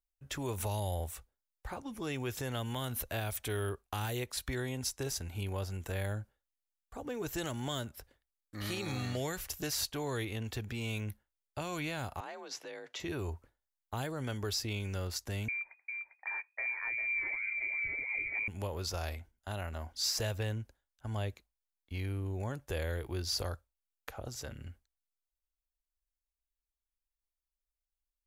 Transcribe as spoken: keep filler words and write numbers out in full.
to evolve probably within a month after I experienced this and he wasn't there. Probably within a month, mm. he morphed this story into being, oh yeah, I was there too. I remember seeing those things. What was I? I don't know, seven. I'm like, you weren't there. It was our cousin.